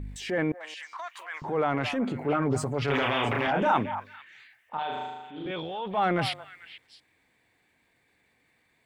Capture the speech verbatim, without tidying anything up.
שהן משיקות בין כל האנשים, כי כולנו בסופו של דבר בני אדם. אז לרוב האנשים